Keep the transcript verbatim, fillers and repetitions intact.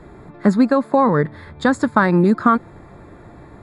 As we go forward, justifying new concepts